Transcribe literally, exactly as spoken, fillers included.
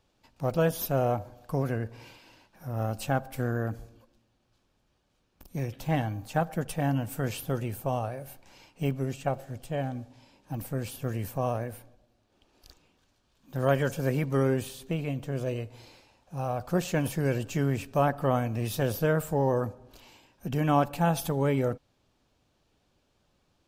But let's uh, go to uh, chapter ten. Chapter ten and verse thirty-five. Hebrews chapter ten and verse thirty-five. The writer to the Hebrews, speaking to the uh, Christians who had a Jewish background, he says, "Therefore, do not cast away your